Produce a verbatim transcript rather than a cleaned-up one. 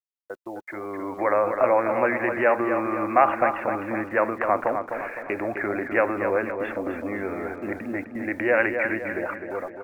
Donc euh, voilà, alors on a eu les bières de mars hein, qui sont devenues les bières de printemps, et donc euh, les bières de Noël qui sont devenues euh, les, les, les bières et les cuvées d'hiver. Voilà.